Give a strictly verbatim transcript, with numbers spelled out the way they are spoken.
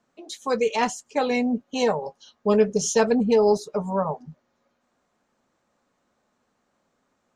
Named for the Esquiline Hill, one of the seven hills of Rome.